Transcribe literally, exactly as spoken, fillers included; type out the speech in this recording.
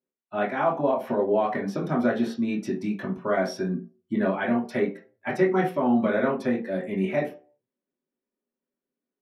Like, I'll go out for a walk, and sometimes I just need to decompress, and, you know, I don't take I take my phone, but I don't take, uh, any head